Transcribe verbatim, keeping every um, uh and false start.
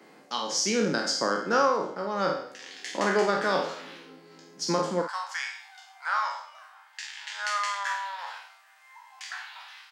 I'll see you in the next part. No, I wanna, I wanna go back up. It's much more comfy.